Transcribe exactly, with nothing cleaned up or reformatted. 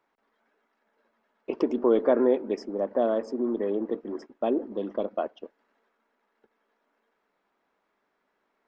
Este tipo de carne deshidratada es el ingrediente principal del carpaccio.